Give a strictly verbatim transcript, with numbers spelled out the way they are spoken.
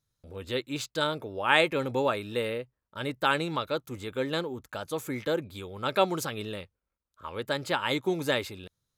म्हज्या इश्टांक वायट अणभव आयिल्ले आनी तांणी म्हाका तुजेकडल्यान उदकाचो फिल्टर घेवं नाका म्हूण सांगिल्लें. हांवें तांचें आयकूंक जाय आशिल्लें.